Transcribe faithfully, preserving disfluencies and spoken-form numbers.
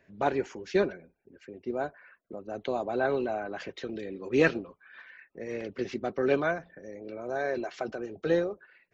barrios funcionan. En definitiva, los datos avalan la, la gestión del gobierno. Eh, el principal problema en Granada es la falta de empleo